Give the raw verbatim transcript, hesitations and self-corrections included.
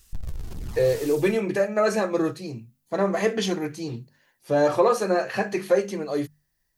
الاوبينيون بتاعي ان انا بزهق من الروتين، فانا ما بحبش الروتين. فخلاص انا خدت كفايتي من ايفون.